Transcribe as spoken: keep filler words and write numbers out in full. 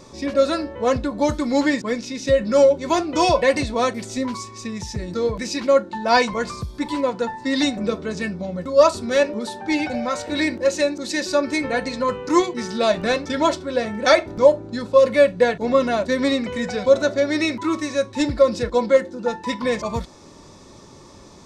She doesn't want to go to movies when she said no, even though that is what it seems she is saying. So this is not lie, but speaking of the feeling in the present moment. To us men who speak in masculine essence, to say something that is not true is lie. Then she must be lying, right? Nope, you forget that women are feminine creatures. For the feminine, truth is a thin concept compared to the thickness of her